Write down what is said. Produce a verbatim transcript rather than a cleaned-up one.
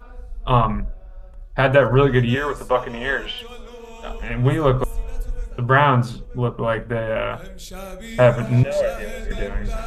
Um, had that really good year with the Buccaneers, and we look. The Browns look like they uh, have no idea what they're doing.